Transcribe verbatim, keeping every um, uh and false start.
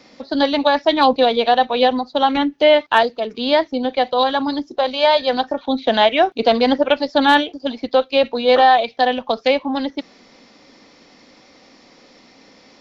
de lengua de señas o que va a llegar a apoyar no solamente a alcaldías, sino que a toda la municipalidad y a nuestros funcionarios. Y también ese profesional solicitó que pudiera estar en los consejos municipales